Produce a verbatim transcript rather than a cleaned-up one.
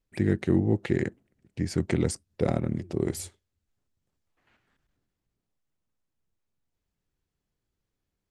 Diga que hubo que, que hizo que las quitaran y todo eso.